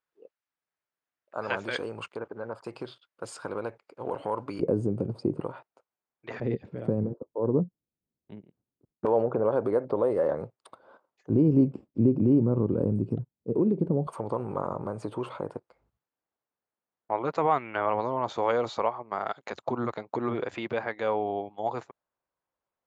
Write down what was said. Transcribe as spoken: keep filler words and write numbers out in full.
أنا ما أنا عنديش فا أي مشكلة في إن أنا أفتكر، بس خلِّ بالك هو الحوار بيأزِّم في نفسيّة الواحد. دي حقيقة فعلًا. فاهم أنت الحوار ده؟ إمم. اللي هو ممكن الواحد بجد والله يعني ليه ليه ليه ليه مرّوا الأيام دي كده؟ قُل لي كده موقف رمضان ما ما نسيتهوش في حياتك. والله طبعًا رمضان وأنا صغير الصراحة ما كانت كلّه كان كلّه بيبقى فيه بهجة ومواقف